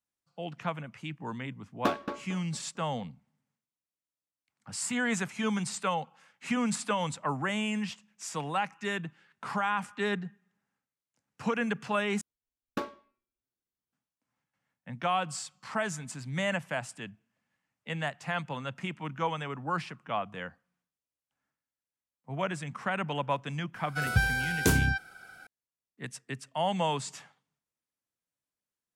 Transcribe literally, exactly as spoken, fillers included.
Old covenant people were made with what? Hewn stone. A series of human stone, hewn stones arranged, selected, crafted, put into place. And God's presence is manifested in that temple, and the people would go and they would worship God there. But what is incredible about the new covenant community, it's, it's almost